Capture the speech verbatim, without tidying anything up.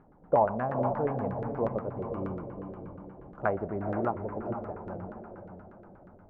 ก่อนหน้านี้ก็ยังเห็นเป็นตัวปกติดีใครจะไปรู้ล่ะว่าเขาคิดแบบนั้น